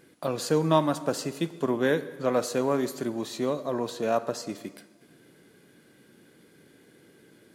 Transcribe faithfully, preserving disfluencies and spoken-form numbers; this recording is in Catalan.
El seu nom específic prové de la seva distribució a l'Oceà Pacífic.